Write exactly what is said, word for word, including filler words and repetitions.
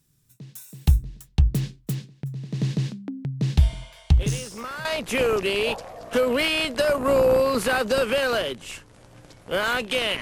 It is my duty to read the rules of the village. Again.